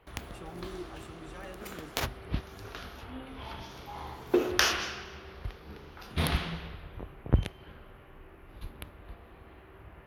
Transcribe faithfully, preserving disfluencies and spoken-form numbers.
A Xiaomi, a Xiaomi já é do mesmo.